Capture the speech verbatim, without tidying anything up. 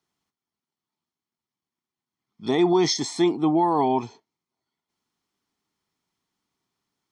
They wish to sink the world